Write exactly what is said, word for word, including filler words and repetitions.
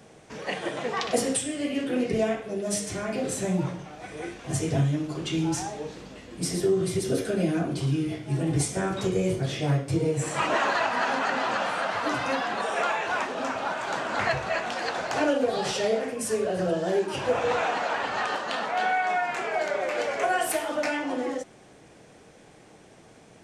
Is it true that you're going to be acting in this target thing? I said, I am, Uncle James. He says, oh, he says, what's going to happen to you? You're going to be starved to death or shagged to death? I don't give a shit, I can say whatever I like. Well, that's it, I'll be back in a minute.